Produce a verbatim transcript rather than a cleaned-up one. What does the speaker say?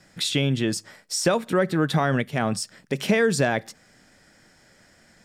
exchanges, self-directed retirement accounts, the CARES Act,